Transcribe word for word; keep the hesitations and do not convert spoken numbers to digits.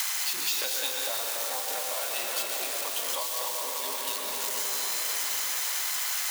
Tito está sentado contra a parede enquanto toca um violino.